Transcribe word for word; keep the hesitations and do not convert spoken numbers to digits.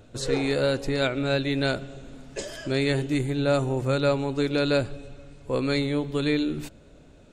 سيئات أعمالنا من يهده الله فلا مضل له ومن يضلل